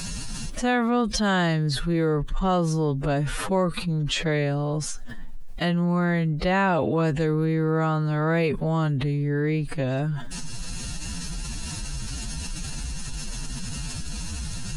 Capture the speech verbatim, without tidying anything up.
Several times we were puzzled by forking trails and were in doubt whether we were on the right one to Eureka.